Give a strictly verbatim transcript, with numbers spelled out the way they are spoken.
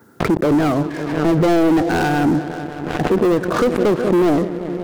people know. And then um, I think it was Crystal Smith